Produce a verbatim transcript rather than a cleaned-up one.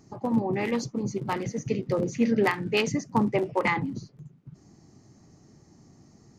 como uno de los principales escritores irlandeses contemporáneos.